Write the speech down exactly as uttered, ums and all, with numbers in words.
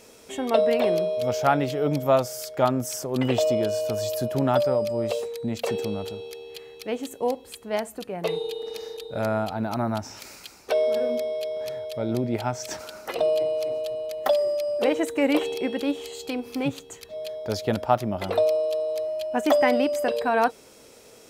schon mal bringen? Wahrscheinlich irgendwas ganz Unwichtiges, das ich zu tun hatte, obwohl ich nichts zu tun hatte. Welches Obst wärst du gerne? Äh, eine Ananas. Warum? Weil Lou die hasst. Welches Gerücht über dich stimmt nicht? Dass ich gerne Party mache. Was ist dein liebster Charakter?